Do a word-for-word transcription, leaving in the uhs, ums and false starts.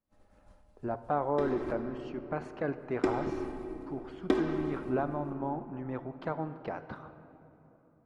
La parole est à Monsieur Pascal Terrasse, pour soutenir l'amendement numéro quarante-quatre.